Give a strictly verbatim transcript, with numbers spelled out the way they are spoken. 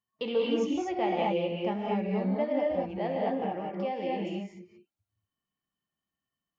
El obispo de Gallagher cambió el nombre de la actualidad de la parroquia de St.